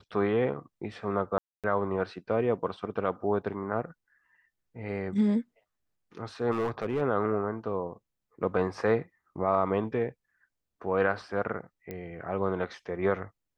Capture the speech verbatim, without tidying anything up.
Estudié, hice una carrera universitaria, por suerte la pude terminar. Eh, Ujú. no sé, me gustaría en algún momento, lo pensé vagamente, poder hacer eh, algo en el exterior.